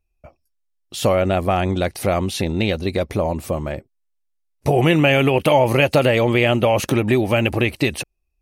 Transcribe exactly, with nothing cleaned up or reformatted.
sa jag när Wang lagt fram sin nedriga plan för mig. Påminn mig att låta avrätta dig om vi en dag skulle bli ovänner på riktigt.